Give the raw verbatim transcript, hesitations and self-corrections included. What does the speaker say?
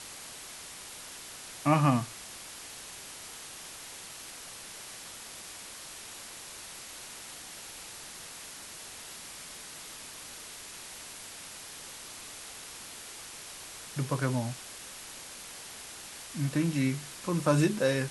Aham. Do Pokémon. Entendi. Pô, não fazia ideia.